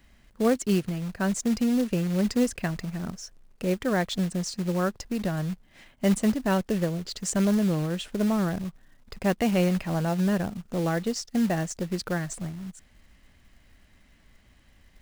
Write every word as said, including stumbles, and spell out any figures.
Towards evening, Konstantin Levin went to his counting-house, gave directions as to the work to be done, and sent about the village to summon the mowers for the morrow, to cut the hay in Kalinov meadow, the largest and best of his grasslands.